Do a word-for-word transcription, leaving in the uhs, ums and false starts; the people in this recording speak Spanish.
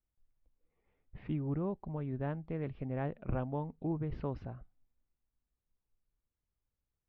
Figuró como ayudante del general Ramón V. Sosa.